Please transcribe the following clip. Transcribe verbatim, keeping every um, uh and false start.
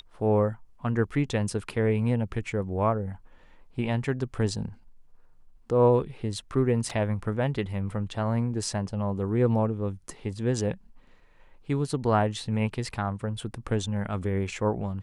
for, under pretense of carrying in a pitcher of water, he entered the prison, though his prudence having prevented him from telling the sentinel the real motive of his visit. He was obliged to make his conference with the prisoner a very short one.